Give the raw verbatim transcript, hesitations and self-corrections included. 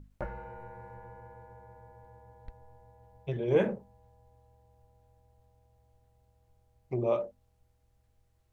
الايه؟ لا.